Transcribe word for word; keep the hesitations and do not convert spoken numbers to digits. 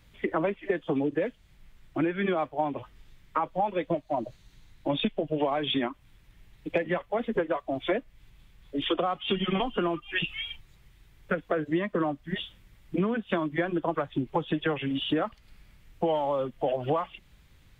On va essayer d'être modeste. On est venu apprendre, apprendre et comprendre. Ensuite, pour pouvoir agir. C'est-à-dire quoi? C'est-à-dire qu'en fait, il faudra absolument que l'on puisse, ça se passe bien, que l'on puisse, nous, ici en Guyane, mettre en place une procédure judiciaire pour, pour voir